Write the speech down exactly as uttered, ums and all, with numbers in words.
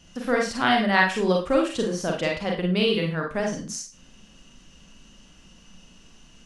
the first time an actual approach to the subject had been made in her presence.